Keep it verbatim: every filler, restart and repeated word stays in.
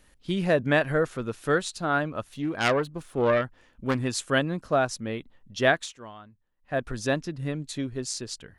He had met her for the first time a few hours before, when his friend and classmate, Jack Strawn, had presented him to his sister.